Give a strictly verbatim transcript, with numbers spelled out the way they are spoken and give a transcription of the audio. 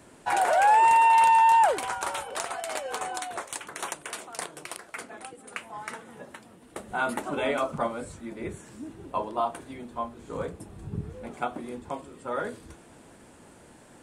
Um, today I promise you this: I will laugh with you in times of joy and comfort you in times of sorrow.